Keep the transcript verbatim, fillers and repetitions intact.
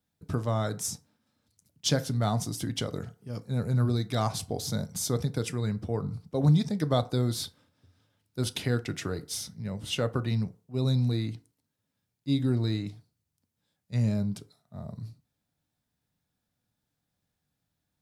provides checks and balances to each other yep. in, a, in a really gospel sense. So I think that's really important. But when you think about those those character traits, you know, shepherding willingly, eagerly, and um,